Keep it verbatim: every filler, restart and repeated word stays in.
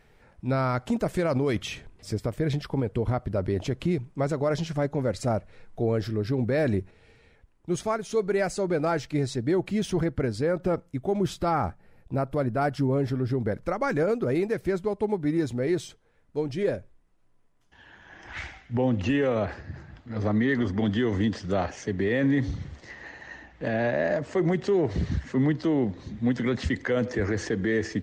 Na quinta-feira à noite, sexta-feira a gente comentou rapidamente aqui, mas agora a gente vai conversar com o Ângelo Giumbelli. Nos fale sobre essa homenagem que recebeu, o que isso representa e como está na atualidade o Ângelo Giumbelli. Trabalhando aí em defesa do automobilismo, é isso? Bom dia. Bom dia, meus amigos, bom dia, ouvintes da C B N. É, foi muito, foi muito, muito gratificante receber esse